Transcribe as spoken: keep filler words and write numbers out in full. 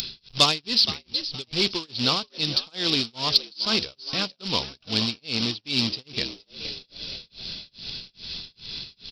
By this means, the paper is not entirely lost sight of at the moment when the aim is being taken.